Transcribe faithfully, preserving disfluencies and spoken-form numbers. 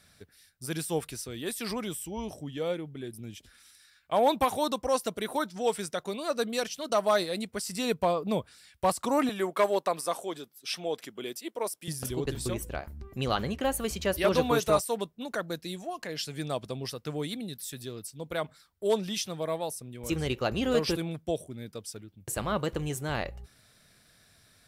зарисовки свои. Я сижу, рисую, хуярю, блядь, значит. А он, походу, просто приходит в офис такой, ну, надо мерч, ну, давай. Они посидели, по, ну, поскроллили, у кого там заходят шмотки, блядь, и просто пиздили. Вот и все. Быстро. Милана Некрасова сейчас Я тоже думаю, это особо, ну, как бы это его, конечно, вина, потому что от его имени это все делается, но прям он лично воровал, сомневаюсь. Активно рекламирует. Потому что ему похуй на это абсолютно. Сама об этом не знает.